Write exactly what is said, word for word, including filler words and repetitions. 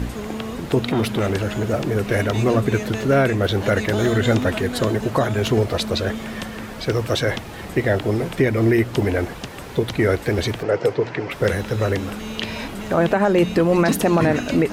tutkimustyön lisäksi, mitä, mitä tehdään. Me ollaan pidetty tätä äärimmäisen tärkeänä juuri sen takia, että se on niin kuin kahden suuntaista se, se, tota, se ikään kuin tiedon liikkuminen tutkijoiden ja sitten näiden tutkimusperheiden välillä. Joo, ja tähän liittyy mun mielestä semmoinen,